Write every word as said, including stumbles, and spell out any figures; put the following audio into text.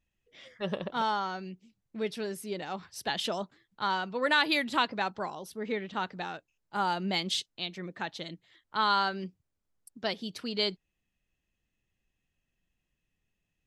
um, which was, you know, special. Um, but we're not here to talk about brawls. We're here to talk about uh, Mensch, Andrew McCutchen. Um, but he tweeted